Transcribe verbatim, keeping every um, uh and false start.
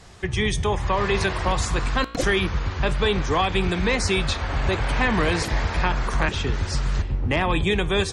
Reduced authorities across the country have been driving the message that cameras cut crashes. Now a university